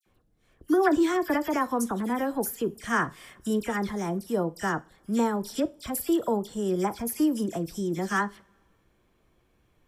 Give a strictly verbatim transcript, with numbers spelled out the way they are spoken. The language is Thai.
เมื่อวันที่ห้ากรกฎาคมสองพันห้าร้อยหกสิบค่ะมีการแถลงเกี่ยวกับแนวคิดแท็กซี่โอเคและแท็กซี่ วี ไอ พี นะคะ